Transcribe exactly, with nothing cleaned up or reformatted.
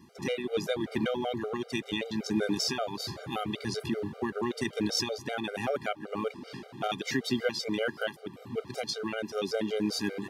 today was that we could no longer rotate the engines and the nacelles, um, because if you were to rotate the nacelles down in the helicopter mode, uh, the troops egressing the aircraft would, would potentially run into those engines and,